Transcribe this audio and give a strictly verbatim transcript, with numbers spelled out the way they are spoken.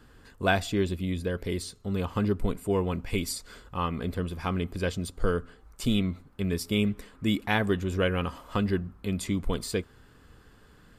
Last year's, if you use their pace, only one hundred point four one pace um, in terms of how many possessions per team in this game. The average was right around one hundred two point six.